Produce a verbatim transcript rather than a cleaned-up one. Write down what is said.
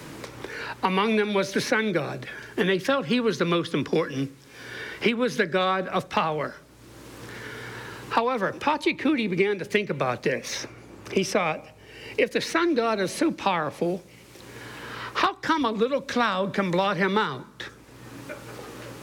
Among them was the sun god, and they felt he was the most important. He was the god of power. However, Pachacuti began to think about this. He thought, if the sun god is so powerful, how come a little cloud can blot him out?